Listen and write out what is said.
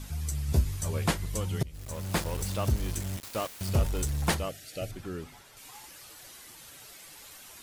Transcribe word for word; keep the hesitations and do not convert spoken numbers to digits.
Oh wait, the phone's ringing. Hold, hold it. Stop the music. Stop. Stop the. Stop. Stop the groove.